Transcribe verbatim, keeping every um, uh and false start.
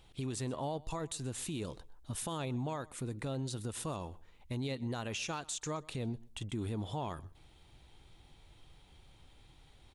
He was in all parts of the field, a fine mark for the guns of the foe, and yet not a shot struck him to do him harm.